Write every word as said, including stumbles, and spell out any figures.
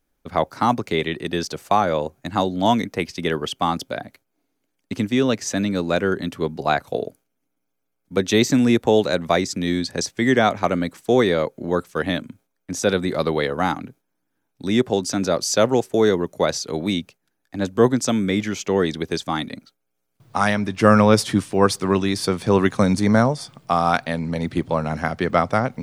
of how complicated it is to file and how long it takes to get a response back. It can feel like sending a letter into a black hole. But Jason Leopold at Vice News has figured out how to make FOIA work for him, instead of the other way around. Leopold sends out several FOIA requests a week and has broken some major stories with his findings. I am the journalist who forced the release of Hillary Clinton's emails, uh, and many people are not happy about that.